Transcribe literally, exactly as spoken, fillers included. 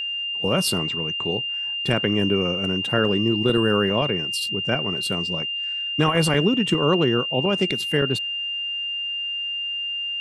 Well, that sounds really cool. Tapping into a, an entirely new literary audience with that one, it sounds like. Now, as I alluded to earlier, although I think it's fair to